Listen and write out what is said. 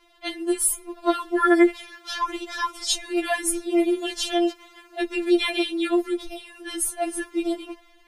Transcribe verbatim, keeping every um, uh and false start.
And this word, shouting out to cheer it as the unity mentioned, the beginning you overcame this as a beginning.